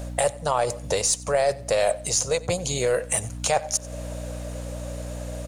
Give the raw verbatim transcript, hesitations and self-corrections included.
At night they spread their sleeping gear and kept